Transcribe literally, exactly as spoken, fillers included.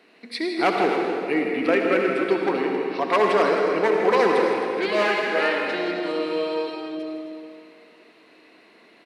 হ্যাঁ তো এই ডিলাইট ব্র্যান্ডের জুতো পরে হাঁটাও যায় এবং পড়াও যায়।